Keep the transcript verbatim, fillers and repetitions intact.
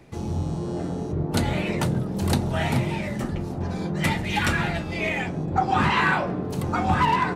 Please, please, let me out of here! I want out! I want out!